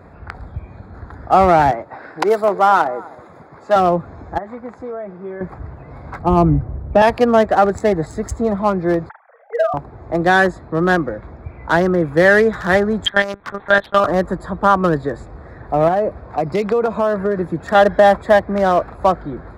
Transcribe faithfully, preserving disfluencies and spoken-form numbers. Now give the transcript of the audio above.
Alright, we have arrived. So, as you can see right here, um, back in like, I would say the sixteen hundreds, and guys, remember, I am a very highly trained professional anthropologist. Alright? I did go to Harvard. If you try to backtrack me out, fuck you.